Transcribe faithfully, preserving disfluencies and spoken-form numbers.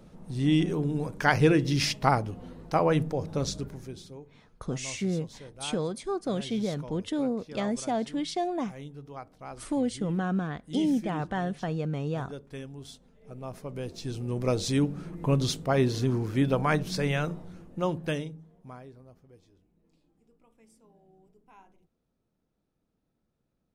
e uma carreira de Estado. Tal a importância do professor。可是球球总是忍不住要笑出声来，附属妈妈一点办法也没有。analfabetismo no Brasil, quando os países envolvidos há mais de cem anos não têm mais analfabetismo.